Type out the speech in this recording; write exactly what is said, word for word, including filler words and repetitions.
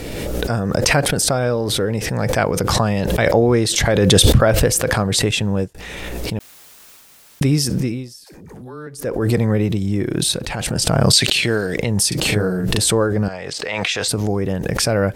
um, attachment styles or anything like that with a client, I always try to just preface the conversation with, you know, these these words that we're getting ready to use, attachment styles, secure, insecure, disorganized, anxious, avoidant, et cetera.